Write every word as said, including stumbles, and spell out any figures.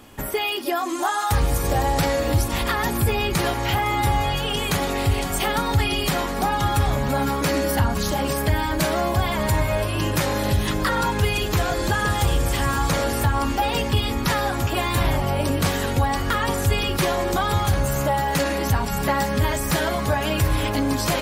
See your monsters, I see your pain. Tell me your problems, I'll chase them away. I'll be your lighthouse, I'll make it okay. When I see your monsters, I'll stand there so brave and chase